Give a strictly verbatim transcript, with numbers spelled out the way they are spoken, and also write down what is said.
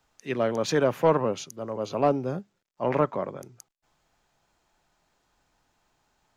i la glacera Forbes de Nova Zelanda el recorden.